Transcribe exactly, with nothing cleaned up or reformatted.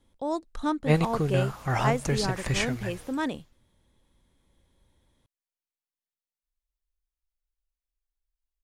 Old Pump and Aldgate are hunters and fishermen. And pays the money.